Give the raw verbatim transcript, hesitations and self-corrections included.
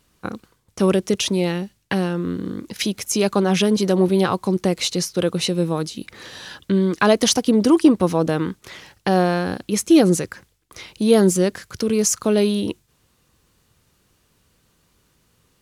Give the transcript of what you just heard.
teoretycznie um, fikcji jako narzędzi do mówienia o kontekście, z którego się wywodzi. Um, ale też takim drugim powodem e, jest język. Język, który jest z kolei